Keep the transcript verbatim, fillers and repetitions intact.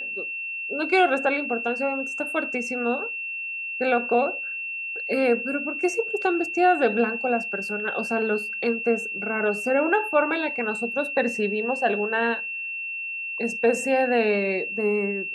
no quiero restarle importancia, obviamente está fuertísimo, qué loco. Eh, pero ¿por qué siempre están vestidas de blanco las personas? O sea, los entes raros. ¿Será una forma en la que nosotros percibimos alguna especie de, de